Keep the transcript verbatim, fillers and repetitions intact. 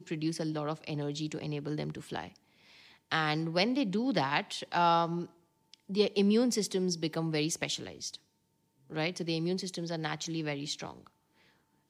produce a lot of energy to enable them to fly. And when they do that, um, their immune systems become very specialized, right? So the immune systems are naturally very strong.